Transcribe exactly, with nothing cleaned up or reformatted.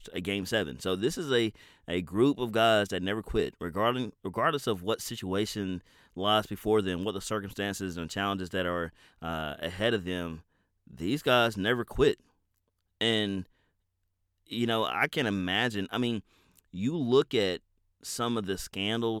a game seven. So this is a, a group of guys that never quit, regarding regardless of what situation lies before them, what the circumstances and challenges that are uh, ahead of them. These guys never quit. And, you know, I can imagine, I mean, you look at some of the scandals